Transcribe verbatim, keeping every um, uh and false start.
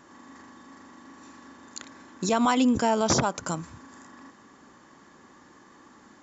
я маленькая лошадка